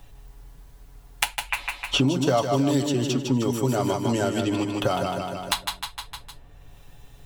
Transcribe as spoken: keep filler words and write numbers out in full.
Kimu kyakuna eky'ekikumi ofuna amakumi abiri mu ttaano.